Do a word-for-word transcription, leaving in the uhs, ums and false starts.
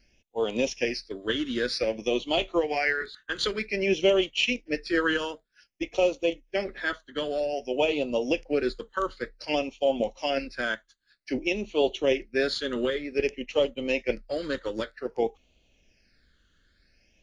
or in this case, the radius of those microwires. And so we can use very cheap material because they don't have to go all the way, and the liquid is the perfect conformal contact to infiltrate this in a way that if you tried to make an ohmic electrical